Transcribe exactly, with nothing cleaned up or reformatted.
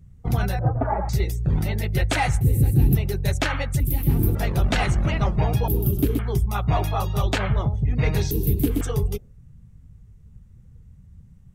One of the bitches, and if you test this, I got niggas that's coming to your house to make a mess. Quick, I'm boom, boom, lose, lose, my popo goes on, on. You niggas shooting YouTube.